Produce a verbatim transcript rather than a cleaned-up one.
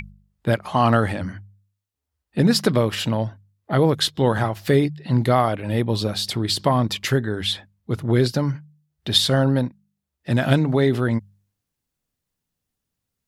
that honor Him. In this devotional, I will explore how faith in God enables us to respond to triggers with wisdom, discernment, and unwavering